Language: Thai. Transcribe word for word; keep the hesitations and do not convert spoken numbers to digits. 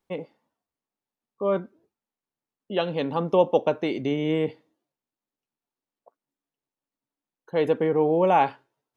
เอ๊ะ ก็ ยังเห็นทำตัวปกติดี ใครจะไปรู้ล่ะ